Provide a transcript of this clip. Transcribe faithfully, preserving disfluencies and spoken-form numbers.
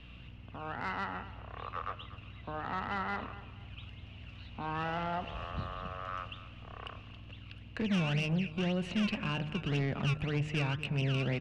Good morning. You're listening to Out of the Blue on three C R Community Radio.